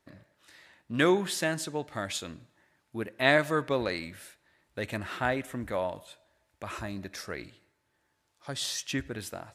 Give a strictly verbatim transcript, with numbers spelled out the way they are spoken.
No sensible person would ever believe they can hide from God behind a tree. How stupid is that?